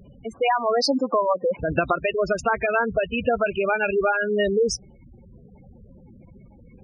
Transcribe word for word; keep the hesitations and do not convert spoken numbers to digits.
Este amo, ves en tu cogote. Santa Perpètua s'està quedant petita perquè van arribant més